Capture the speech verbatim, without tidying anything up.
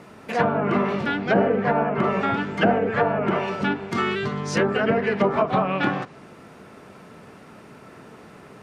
C'est avec ton papa.